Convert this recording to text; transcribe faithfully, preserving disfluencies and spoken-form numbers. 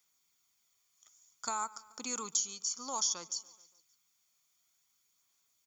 как приручить лошадь